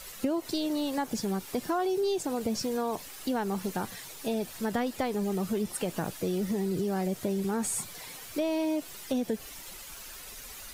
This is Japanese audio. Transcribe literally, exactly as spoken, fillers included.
病気になってしまって、代わりにその弟子のイワノフが、えー、まあ大体のものを振り付けたっていう風に言われています。で、えっと、